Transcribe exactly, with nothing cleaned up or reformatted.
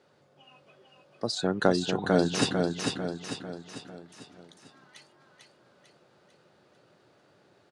不想繼續向前